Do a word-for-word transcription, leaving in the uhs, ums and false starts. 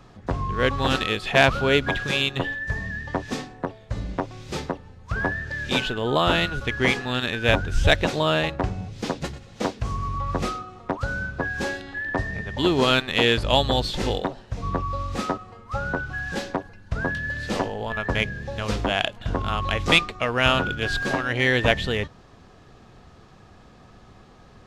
The red one is halfway between each of the lines. The green one is at the second line. And the blue one is almost full. So I want to make note of that. Um, I think around this corner here is actually a